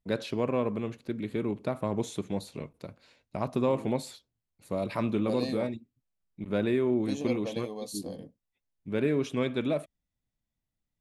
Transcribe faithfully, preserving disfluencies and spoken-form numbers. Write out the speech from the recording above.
جاتش بره، ربنا مش كاتب لي خير وبتاع، فهبص في مصر وبتاع. قعدت ادور في مصر، فالحمد لله برضو فاليو. يعني. فاليو مفيش وكل غير وشنايدر. فاليو بس تقريبا. فاليو وشنايدر لا،